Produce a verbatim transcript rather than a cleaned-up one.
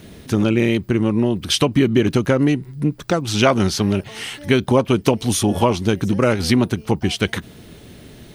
Нали, примерно, що пия бири? Той казва, ми, как жаден съм, нали. Когато е топло се охлажда, като добре, зимата какво пиеш?